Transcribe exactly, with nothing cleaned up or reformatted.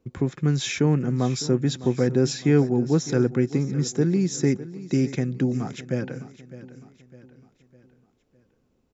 Improvements shown among service providers here were worth celebrating. Mister Lee said they can do much better.